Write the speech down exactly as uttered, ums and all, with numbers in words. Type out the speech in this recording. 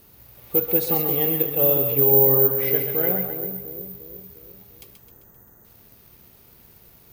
Put this on the end of your shift rail.